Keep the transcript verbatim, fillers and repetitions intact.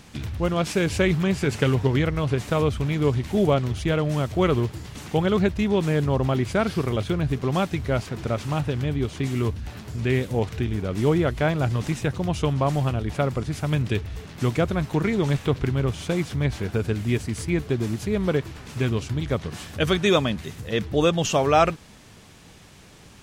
Bueno, hace seis meses que los gobiernos de Estados Unidos y Cuba anunciaron un acuerdo con el objetivo de normalizar sus relaciones diplomáticas tras más de medio siglo de hostilidad. Y hoy acá en Las Noticias Como Son vamos a analizar precisamente lo que ha transcurrido en estos primeros seis meses desde el diecisiete de diciembre de dos mil catorce. Efectivamente, eh, podemos hablar